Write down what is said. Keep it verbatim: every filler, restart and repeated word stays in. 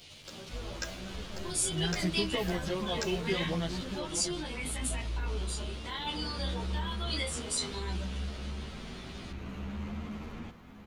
Innanzitutto buongiorno a tutti o buonasera. Regresa a San Pablo solitario, derrotado y desilusionado.